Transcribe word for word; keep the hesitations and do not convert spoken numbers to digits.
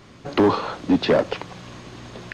ator de teatro.